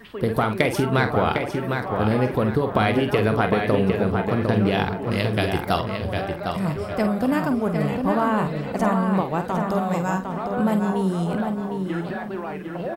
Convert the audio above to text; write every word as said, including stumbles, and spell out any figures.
เป็นความใกล้ชิดมากกว่าเพราะฉะนั้นในคนทั่วไปที่จะสัมผัสโดยตรงค่อนข้างยากในการติดต่อการติดต่อแต่มันก็น่ากังวลแหละเพราะว่าอาจารย์บอกว่าตอนต้นไว้ว่ามันมีมันมี